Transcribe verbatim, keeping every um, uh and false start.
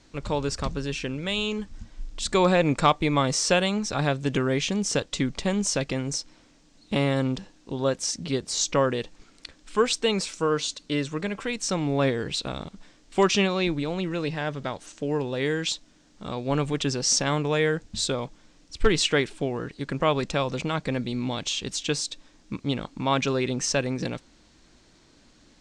I'm going to call this composition main. Just go ahead and copy my settings. I have the duration set to ten seconds, and let's get started. First things first is we're going to create some layers. Uh, fortunately, we only really have about four layers, uh, one of which is a sound layer, so it's pretty straightforward. You can probably tell there's not going to be much. It's just, you know, modulating settings in a...